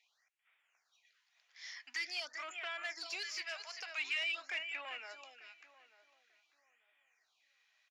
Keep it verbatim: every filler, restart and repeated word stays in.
Да нет, просто она ведет себя, будто бы я ее котенок.